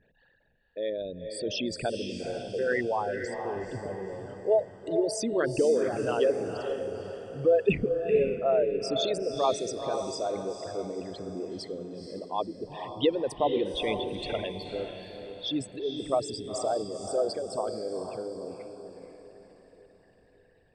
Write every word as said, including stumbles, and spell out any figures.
And so she's kind of in the middle. Very wise. Well, you'll see where I'm going. I'm not getting this. But, uh, so she's in the process of kind of deciding what her major's going to be at least going in. And obviously, given that's probably going to change a few times, but she's in the process of deciding it. And so I was kind of talking to her in turn, like,